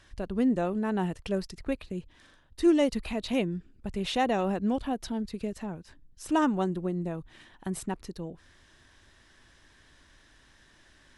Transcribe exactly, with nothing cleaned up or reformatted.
That window, Nana had closed it quickly, too late to catch him, but his shadow had not had time to get out. Slam went the window and snapped it off.